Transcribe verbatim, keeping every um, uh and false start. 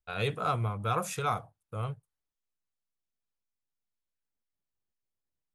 هيبقى ما بيعرفش يلعب، تمام.